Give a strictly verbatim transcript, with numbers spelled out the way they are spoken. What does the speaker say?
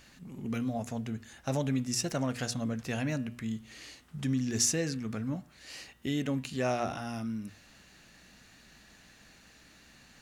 globalement avant, de, avant deux mille dix-sept, avant la création de la mobilité aérienne, depuis deux mille seize globalement. Et donc il y a un...